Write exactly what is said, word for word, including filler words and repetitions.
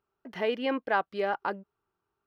धैर्यं प्राप्य अग्